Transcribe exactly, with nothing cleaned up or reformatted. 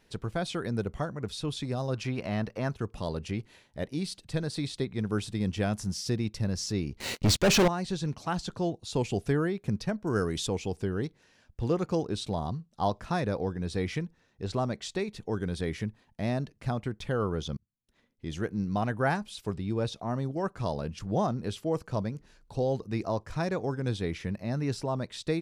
is a professor in the Department of Sociology and Anthropology at East Tennessee State University in Johnson City, Tennessee. He specializes in classical social theory, contemporary social theory, political Islam, Al-Qaeda organization, Islamic State organization, and counterterrorism. He's written monographs for the U S Army War College. One is forthcoming called The Al-Qaeda Organization and the Islamic State